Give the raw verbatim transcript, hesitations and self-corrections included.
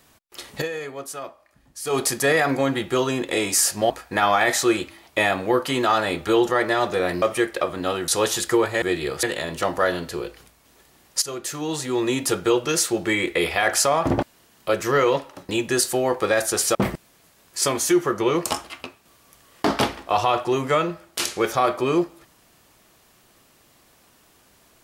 Hey, what's up? So today I'm going to be building a small... Now I actually am working on a build right now that I'm subject of another... So let's just go ahead video and jump right into it. So tools you will need to build this will be a hacksaw, a drill, need this for, but that's a... Some super glue, a hot glue gun with hot glue,